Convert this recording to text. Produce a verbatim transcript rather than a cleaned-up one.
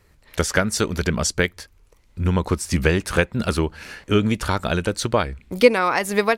Das Ganze unter dem Aspekt, nur mal kurz die Welt retten, also irgendwie tragen alle dazu bei. Genau, also wir wollten